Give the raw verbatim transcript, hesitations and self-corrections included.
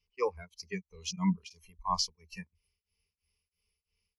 he'll have to get those numbers if he possibly can.